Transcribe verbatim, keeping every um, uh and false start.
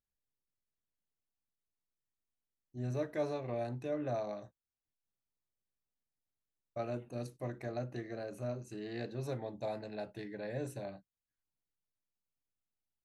Y esa casa rodante hablaba. Para entonces, ¿por qué la tigresa? Sí, ellos se montaban en la tigresa.